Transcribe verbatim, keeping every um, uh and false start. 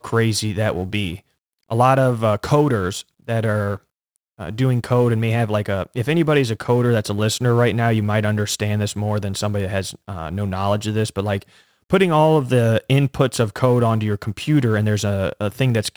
crazy that will be. A lot of uh, coders that are uh, doing code and may have like a, if anybody's a coder that's a listener right now, you might understand this more than somebody that has uh, no knowledge of this, but like putting all of the inputs of code onto your computer, and there's a, a thing that's